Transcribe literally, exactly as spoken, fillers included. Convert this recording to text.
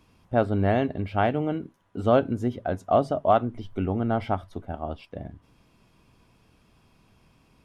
personellen Entscheidungen sollten sich als außerordentlich gelungener Schachzug herausstellen.